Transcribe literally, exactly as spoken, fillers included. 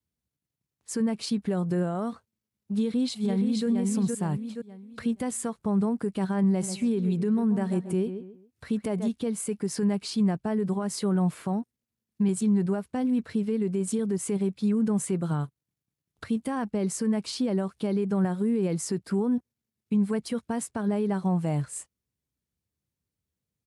Sonakshi pleure dehors. Girish vient lui donner son sac. Prita sort pendant que Karan la suit et lui demande d'arrêter. Prita dit qu'elle sait que Sonakshi n'a pas le droit sur l'enfant, mais ils ne doivent pas lui priver le désir de serrer Piyu dans ses bras. Prita appelle Sonakshi alors qu'elle est dans la rue et elle se tourne. Une voiture passe par là et la renverse.